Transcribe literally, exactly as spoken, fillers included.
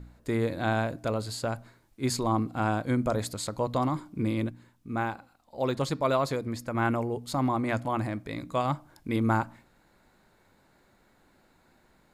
tällaisessa islam-ympäristössä kotona, niin mä, oli tosi paljon asioita, mistä mä en ollut samaa mieltä vanhempien kanssa, niin mä